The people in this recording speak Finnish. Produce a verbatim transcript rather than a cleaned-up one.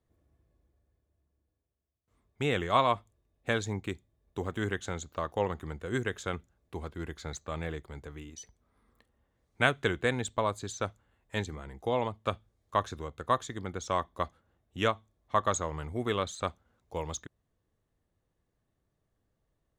Mieliala, Helsinki, tuhatyhdeksänsataakolmekymmentäyhdeksän - tuhatyhdeksänsataaneljäkymmentäviisi. Näyttely Tennispalatsissa ensimmäinen kolmatta kaksituhattakaksikymmentä saakka ja Hakasalmen huvilassa kolmaskymmenes